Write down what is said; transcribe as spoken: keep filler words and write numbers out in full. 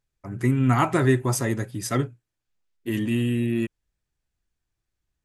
Não tem nada a ver com açaí daqui, sabe? Ele